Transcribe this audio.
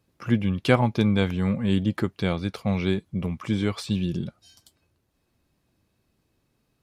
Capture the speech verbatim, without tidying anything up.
Plus d'une quarantaine d'avions et hélicoptères étrangers, dont plusieurs civils.